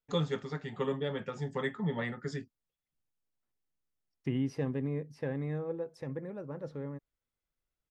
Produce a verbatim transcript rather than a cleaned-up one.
conciertos aquí en Colombia de metal sinfónico? Me imagino que sí. Sí, se han venido, se ha venido, la- se han venido las bandas, obviamente.